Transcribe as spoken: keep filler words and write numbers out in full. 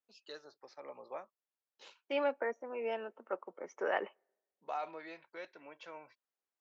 Si quieres, después hablamos, ¿va? Sí, me parece muy bien, no te preocupes, tú dale. Va, muy bien, cuídate mucho.